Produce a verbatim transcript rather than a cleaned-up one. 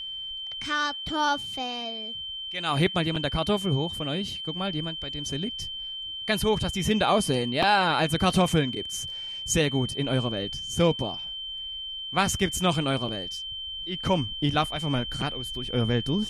Kartoffel. Genau, hebt mal jemand der Kartoffel hoch von euch. Guck mal, jemand, bei dem sie liegt. Ganz hoch, dass die Hände aussehen. Ja, also Kartoffeln gibt's. Sehr gut in eurer Welt. Super. Was gibt's noch in eurer Welt? Ich komm, ich laufe einfach mal geradeaus durch eure Welt durch.